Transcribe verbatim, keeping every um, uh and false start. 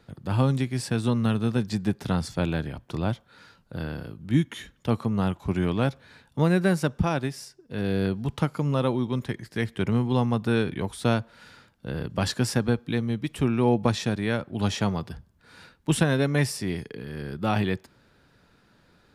Daha önceki sezonlarda da ciddi transferler yaptılar. Ee, büyük takımlar kuruyorlar. Ama nedense Paris e, bu takımlara uygun teknik direktörü mü bulamadı yoksa e, başka sebeple mi bir türlü o başarıya ulaşamadı. Bu sene de Messi'yi e, dahil et.